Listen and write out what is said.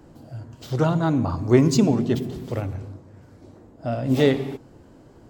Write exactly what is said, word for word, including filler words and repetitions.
불안한 마음, 왠지 모르게 불안한. 어, 이제